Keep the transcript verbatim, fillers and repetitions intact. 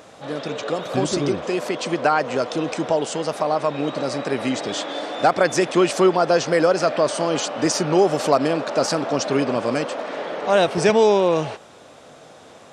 Dentro de campo, conseguindo ter efetividade, aquilo que o Paulo Souza falava muito nas entrevistas. Dá para dizer que hoje foi uma das melhores atuações desse novo Flamengo que está sendo construído novamente? Olha, fizemos